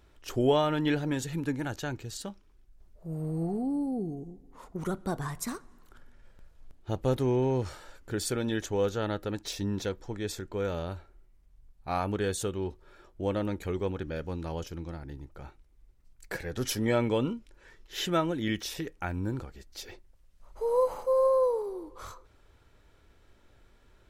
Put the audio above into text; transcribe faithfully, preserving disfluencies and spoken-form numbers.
좋아하는 일 하면서 힘든 게 낫지 않겠어? 오, 우리 아빠 맞아? 아빠도 글 쓰는 일 좋아하지 않았다면 진작 포기했을 거야. 아무리 애써도 원하는 결과물이 매번 나와주는 건 아니니까. 그래도 중요한 건 희망을 잃지 않는 거겠지. 오호.